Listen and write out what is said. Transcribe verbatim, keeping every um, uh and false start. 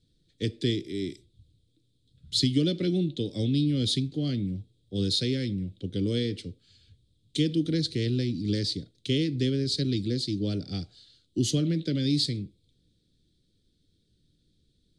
Este, eh, si yo le pregunto a un niño de cinco años o de seis años, porque lo he hecho, ¿qué tú crees que es la iglesia? ¿Qué debe de ser la iglesia igual a? Usualmente me dicen